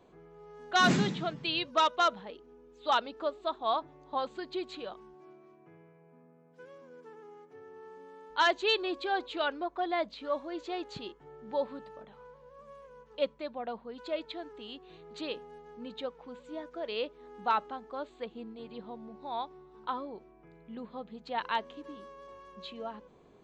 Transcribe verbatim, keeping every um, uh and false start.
कांदुछंती बापा भाई स्वामी को सह हसुची झियो। आज निज जन्म कला झियो होई जाइछि बहुत बड़ एते बड़ होई जाइछंती जे निज खुशिया करे बापांको सेही निरीह मुह आउ लुह भिजा आखि भी झियो